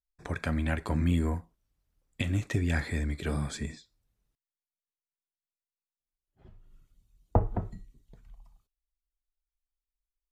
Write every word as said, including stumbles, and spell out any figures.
por caminar conmigo en este viaje de microdosis.